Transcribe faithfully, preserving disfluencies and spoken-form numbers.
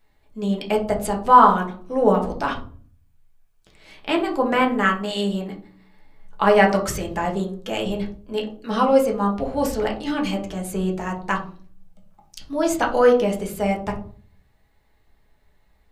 niin ettet sä vaan luovuta. Ennen kuin mennään niihin ajatuksiin tai vinkkeihin, niin mä haluaisin vaan puhua sulle ihan hetken siitä, että muista oikeasti se, että